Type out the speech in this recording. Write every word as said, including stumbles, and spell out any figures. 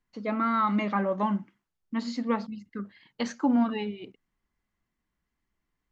Se llama Megalodón. No sé si tú lo has visto. Es como de